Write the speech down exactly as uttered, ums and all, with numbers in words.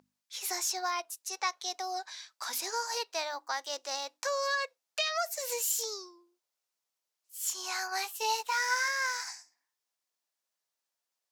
日差しは父だけど、風が吹いてるおかげでとっても涼しい。幸せだ。